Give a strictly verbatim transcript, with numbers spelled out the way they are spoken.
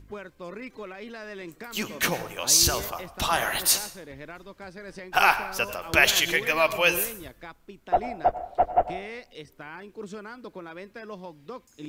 You call yourself a pirate? Ha! Is that the best you can come up with? Que está incursionando con la venta de los hot dogs.